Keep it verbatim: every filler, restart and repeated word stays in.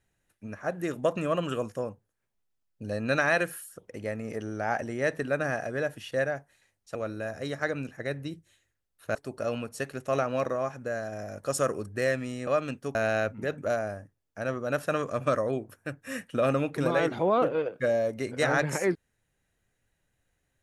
ان حد يخبطني وانا مش غلطان، لان انا عارف يعني العقليات اللي انا هقابلها في الشارع، سواء ولا اي حاجه من الحاجات دي. فتوك او موتوسيكل طالع مره واحده كسر قدامي سواء من توك، آه، بيبقى انا ببقى نفسي انا ببقى مرعوب. لو انا ممكن ما الاقي التوك الحوار آه، آه، جه جه انا عكس. عايز